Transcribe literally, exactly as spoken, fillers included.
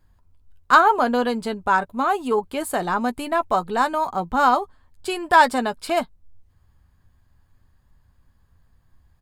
આ મનોરંજન પાર્કમાં યોગ્ય સલામતીના પગલાંનો અભાવ ચિંતાજનક છે.